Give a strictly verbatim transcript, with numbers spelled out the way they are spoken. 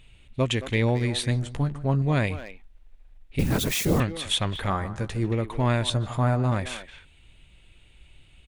Logically, all these things point one way. He has assurance of some kind that he will acquire some higher life.